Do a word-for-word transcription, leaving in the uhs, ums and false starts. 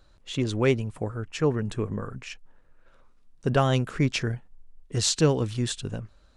She is waiting for her children to emerge. The dying creature is still of use to them.